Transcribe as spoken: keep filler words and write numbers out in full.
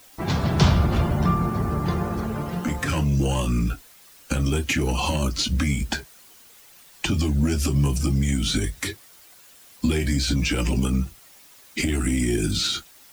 Become one and let your hearts beat to the rhythm of the music. Ladies and gentlemen, here he is.